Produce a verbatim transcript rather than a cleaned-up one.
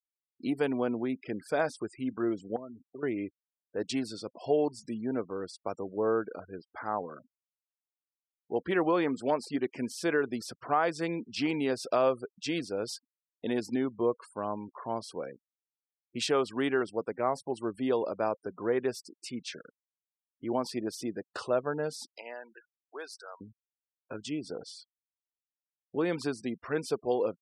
even when we confess with Hebrews one three that Jesus upholds the universe by the word of his power. Well, Peter Williams wants you to consider the surprising genius of Jesus in his new book from Crossway. He shows readers what the Gospels reveal about the greatest teacher. He wants you to see the cleverness and wisdom of Jesus. Williams is the principal of